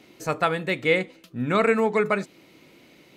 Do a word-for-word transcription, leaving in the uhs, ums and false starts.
Exactamente que no renuevo con el Paris